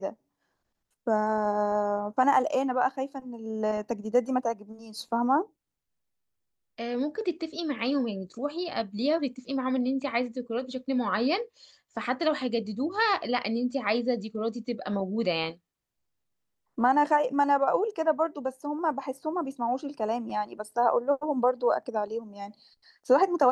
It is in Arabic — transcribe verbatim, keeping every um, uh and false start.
ف... فانا قلقانه بقى، خايفه ان التجديدات دي ما تعجبنيش، فاهمه؟ آه، ممكن تتفقي معاهم، يعني تروحي قبليها وتتفقي معاهم ان انت عايزه ديكورات بشكل معين، فحتى لو هيجددوها لا ان انت عايزه الديكورات دي تبقى موجوده يعني. ما انا خاي... ما انا بقول كده برضو، بس هم بحسهم ما بيسمعوش الكلام يعني، بس هقول لهم برضو واكد عليهم يعني. بس الواحد